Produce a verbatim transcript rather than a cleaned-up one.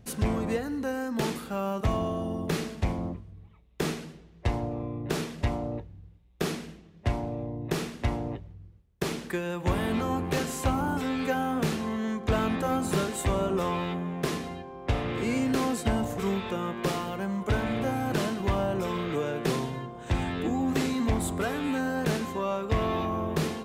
Muy bien de mojado. Qué bueno que salgan plantas del suelo y nos dé fruta para emprender el vuelo. Luego pudimos prender el fuego.